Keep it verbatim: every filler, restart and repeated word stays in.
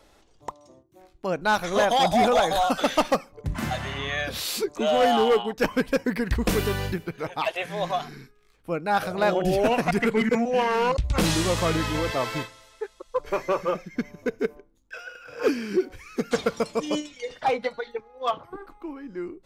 เปิดหน้าครั้งแรกวันที่เท่าไหร่อันนี้กูไม่รู้อ่ะกูจะไม่ได้กันกูจะหยุดอันนี้พวกเปิดหน้าครั้งแรกวันที่ไม่รู้อ่ะไม่รู้ว่าข้อนี้กูว่าตอบผิดใครจะไปรู้อ่ะกูไม่รู้